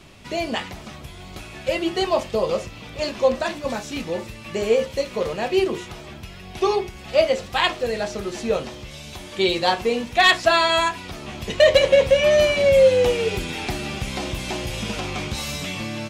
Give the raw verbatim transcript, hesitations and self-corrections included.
de nada. Evitemos todos el contagio masivo de este coronavirus. Tú eres parte de la solución. ¡Quédate en casa!